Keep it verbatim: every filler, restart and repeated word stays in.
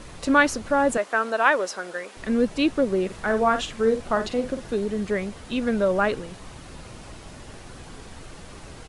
To my surprise, I found that I was hungry, and with deep relief, I watched Ruth partake of food and drink, even though lightly.